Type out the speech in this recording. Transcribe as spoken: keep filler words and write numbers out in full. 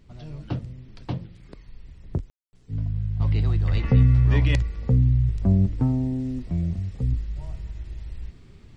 Okay, here we go. eighteen. Dig in.